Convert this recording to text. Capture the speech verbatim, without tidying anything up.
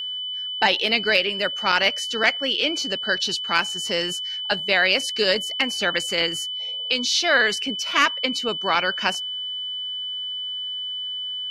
by integrating their products directly into the purchase processes of various goods and services. Insurers can tap into a broader customer